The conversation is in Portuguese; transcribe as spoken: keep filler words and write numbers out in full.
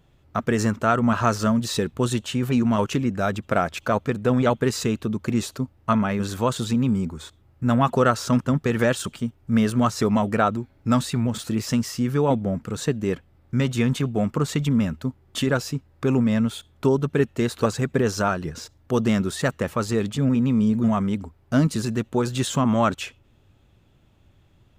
Apresentar uma razão de ser positiva e uma utilidade prática ao perdão e ao preceito do Cristo: amai os vossos inimigos. Não há coração tão perverso que, mesmo a seu malgrado, não se mostre sensível ao bom proceder. Mediante o bom procedimento, tira-se, pelo menos, todo pretexto às represálias, podendo-se até fazer de um inimigo um amigo, antes e depois de sua morte.